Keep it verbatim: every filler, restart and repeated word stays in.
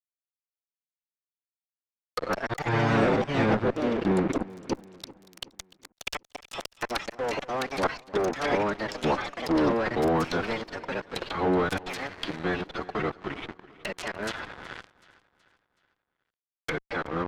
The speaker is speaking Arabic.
كمية بتاكلها كل تمام